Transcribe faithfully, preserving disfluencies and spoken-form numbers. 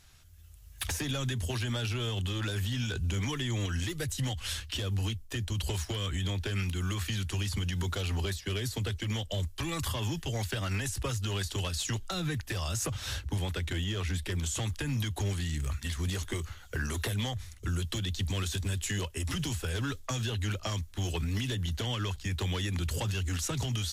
C'est l'un des projets majeurs de la ville de Mauléon. Les bâtiments qui abritaient autrefois une antenne de l'Office de tourisme du Bocage-Bressuire sont actuellement en plein travaux pour en faire un espace de restauration avec terrasse, pouvant accueillir jusqu'à une centaine de convives. Il faut dire que localement, le taux d'équipement de cette nature est plutôt faible, un virgule un pour mille habitants, alors qu'il est en moyenne de trois virgule cinquante-deux.